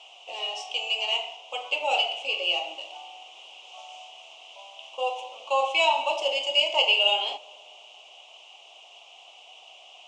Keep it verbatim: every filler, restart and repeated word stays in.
സ്കിന്നിങ്ങനെ പൊട്ടി പോലെ എനിക്ക് ഫീൽ ചെയ്യാറുണ്ട്. കോഫി കോഫി ആകുമ്പോൾ ചെറിയ ചെറിയ തരികളാണ്.